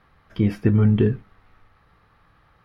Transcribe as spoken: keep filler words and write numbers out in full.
Geestemünde.